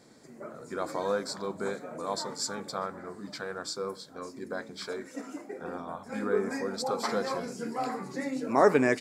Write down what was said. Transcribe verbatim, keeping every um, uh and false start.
get off our legs a little bit, but also at the same time, you know, retrain ourselves, you know, get back in shape, and uh, be ready for this tough stretch here. Marvin actually